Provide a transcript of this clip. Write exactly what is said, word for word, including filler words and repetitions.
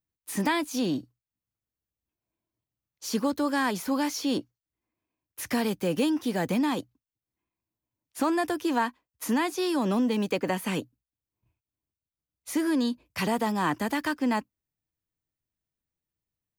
つなじい。仕事が忙しい。疲れて元気が出ない。そんな時はつなじいを飲んでみてください。すぐに体が温かくなって